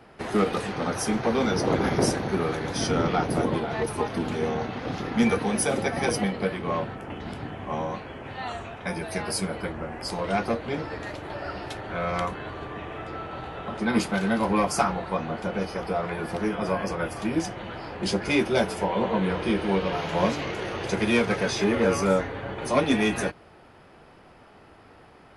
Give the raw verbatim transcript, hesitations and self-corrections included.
Kört a fut a nagy színpadon, ez majd egészen különleges látványvilágot fog tudni a, mind a koncertekhez, mind pedig a, a, egyébként a szünetekben szolgáltatni. Uh, aki nem ismeri meg, ahol a számok vannak, tehát egy, kettő, három, négy, öt, az a, az a led fríz, és a két led fal, ami a két oldalán van, csak egy érdekesség, ez, ez annyi négyzet